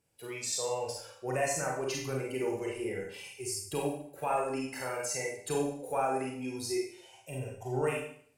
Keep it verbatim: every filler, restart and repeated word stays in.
three songs. Well, that's not what you're going to get over here. It's dope quality content, dope quality music, and a great